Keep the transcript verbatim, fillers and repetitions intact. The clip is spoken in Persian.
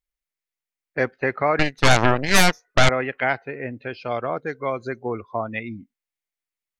ابتکاری جهانی است برای قطع انتشارات گاز گلخانه‌ای